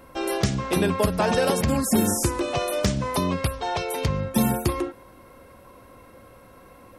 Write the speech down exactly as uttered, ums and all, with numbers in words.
en el portal de los dulces.